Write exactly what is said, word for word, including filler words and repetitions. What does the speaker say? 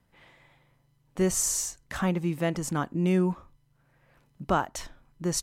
This kind of event is not new, but this